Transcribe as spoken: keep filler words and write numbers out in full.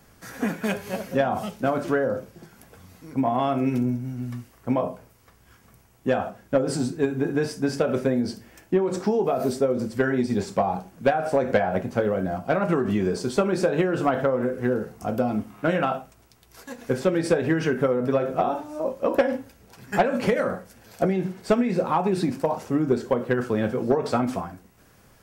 Yeah, now it's rare. Come on, come up. Yeah, no, this is this this type of thing is. You know what's cool about this though is it's very easy to spot. That's like bad. I can tell you right now. I don't have to review this. If somebody said, "Here's my code," here I've done. No, you're not. If somebody said, "Here's your code," I'd be like, "Oh, okay." I don't care. I mean, somebody's obviously thought through this quite carefully, and if it works, I'm fine.